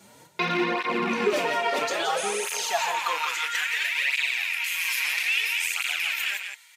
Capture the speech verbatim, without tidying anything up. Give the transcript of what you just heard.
शहर को